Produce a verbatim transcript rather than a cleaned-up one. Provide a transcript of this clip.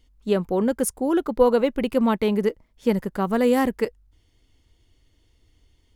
என் பொண்ணுக்கு ஸ்கூலுக்கு போகவே பிடிக்க மாட்டேங்குது, எனக்கு கவலையா இருக்கு.